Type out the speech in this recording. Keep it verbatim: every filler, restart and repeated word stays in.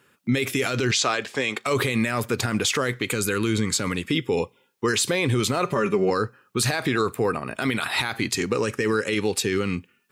make the other side think, OK, now's the time to strike because they're losing so many people. Whereas Spain, who was not a part of the war, was happy to report on it. I mean, not happy to, but like they were able to. And